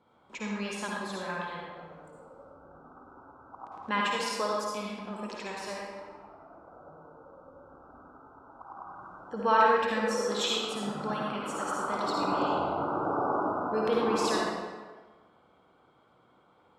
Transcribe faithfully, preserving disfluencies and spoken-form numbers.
Drum reassembles around him. Mattress floats in over the dresser. The water returns to the sheets and the blankets as the bed is remade. Reuben restarts.